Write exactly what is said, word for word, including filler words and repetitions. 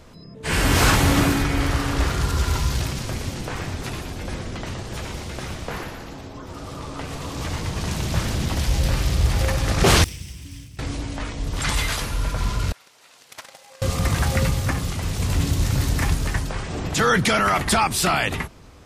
Turret gunner up topside.